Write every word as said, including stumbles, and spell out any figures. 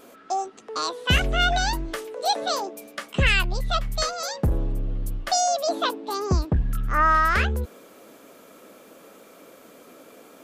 एक ऐसा फल है जिसे खा भी सकते हैं, पी भी सकते हैं और